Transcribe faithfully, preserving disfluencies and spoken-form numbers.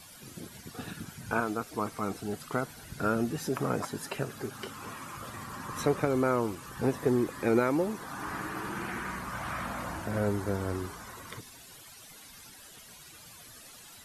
And that's my finds in its crap. And this is nice, it's Celtic. It's some kind of mound, and it's been enameled. And um,